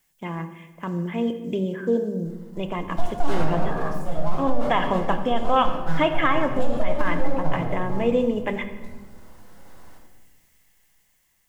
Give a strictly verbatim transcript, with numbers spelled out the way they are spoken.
จะทำให้ดีขึ้นในการอัพสกิลแล้วนะคะโอ้แต่ของตักเนี่ยก็คล้ายๆกับภูมิสายป่านแต่ตักอาจจะไม่ได้มีปัญหา